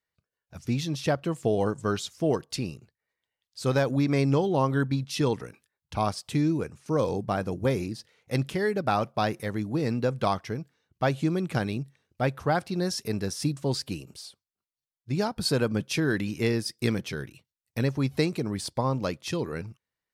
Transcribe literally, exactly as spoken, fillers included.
Ephesians chapter four, verse fourteen. So that we may no longer be children, tossed to and fro by the waves, and carried about by every wind of doctrine, by human cunning, by craftiness in deceitful schemes. The opposite of maturity is immaturity. And if we think and respond like children,